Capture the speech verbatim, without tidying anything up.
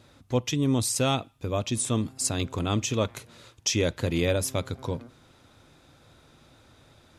Počinjemo sa pevačicom Sanjko Namčilak, čija karijera svakako